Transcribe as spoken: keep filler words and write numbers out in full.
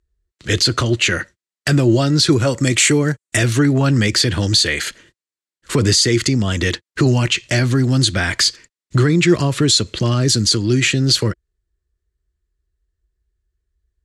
It's a culture, and the ones who help make sure everyone makes it home safe. For the safety-minded who watch everyone's backs, Grainger offers supplies and solutions for